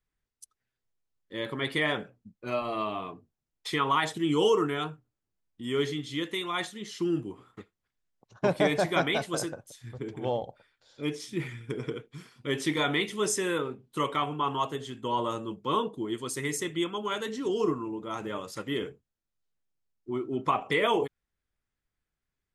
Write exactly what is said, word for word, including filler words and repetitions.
É, como é que é? Ah, tinha lastro em ouro, né? E hoje em dia tem lastro em chumbo. Porque antigamente você. Muito bom. Anti- Antigamente você trocava uma nota de dólar no banco e você recebia uma moeda de ouro no lugar dela, sabia? O, o papel